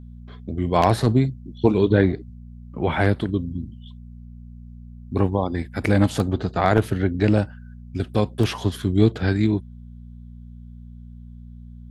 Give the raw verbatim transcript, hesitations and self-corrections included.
وبيبقى عصبي وخلقه ضيق وحياته بتبوظ. برافو عليك، هتلاقي نفسك بتتعارف الرجالة اللي بتقعد تشخص في بيوتها دي.